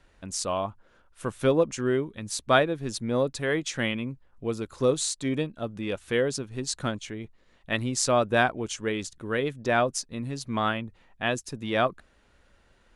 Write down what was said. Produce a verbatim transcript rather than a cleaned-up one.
and saw. For Philip Drew, in spite of his military training, was a close student of the affairs of his country, and he saw that which raised grave doubts in his mind as to the outcome